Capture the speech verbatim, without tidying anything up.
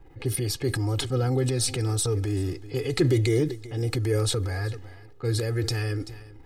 if you speak multiple languages, it can also be, it, it could be good and it could be also bad, because every time